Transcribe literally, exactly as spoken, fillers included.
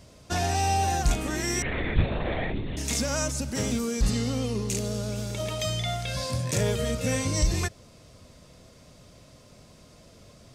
Just to be with you, everything in me.